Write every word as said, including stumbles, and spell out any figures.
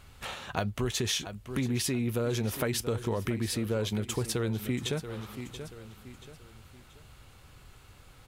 a British B B C version of Facebook or a B B C version of Twitter in the future.